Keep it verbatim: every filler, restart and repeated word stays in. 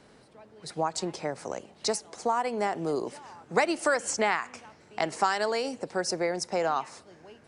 was watching carefully, just plotting that move, ready for a snack. And finally, the perseverance paid off.